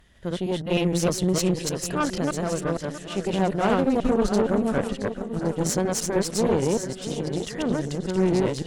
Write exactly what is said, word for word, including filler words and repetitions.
Till she had named themselves mistress of its contents, however, she could have neither repose nor comfort, and the descent of first deity, she was determined to peruse it.